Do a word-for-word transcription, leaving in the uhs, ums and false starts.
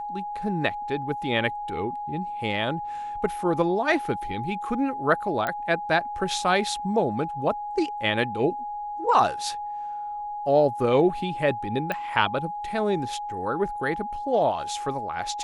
directly connected with the anecdote in hand, but for the life of him he couldn't recollect at that precise moment what the anecdote was, although he had been in the habit of telling the story with great applause for the last